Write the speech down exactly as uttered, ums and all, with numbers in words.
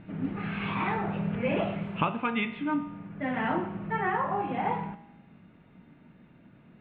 What the hell is this? How'd you find the Instagram? Don't know. Don't know. Oh yeah.